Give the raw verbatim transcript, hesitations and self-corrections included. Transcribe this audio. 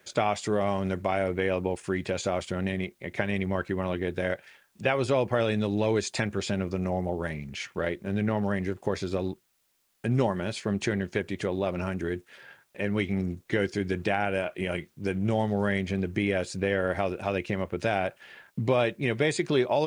testosterone, they're bioavailable, free testosterone, any kind of any mark you want to look at there. That was all probably in the lowest ten percent of the normal range, right? And the normal range, of course, is a, enormous, from two hundred fifty to eleven hundred. And we can go through the data, you know, like the normal range and the B S there, how, how they came up with that. But, you know, basically all